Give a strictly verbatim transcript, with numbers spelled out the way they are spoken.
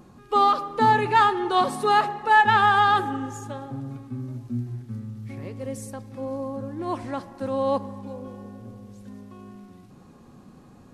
postergando su esperanza, regresa por los rastrojos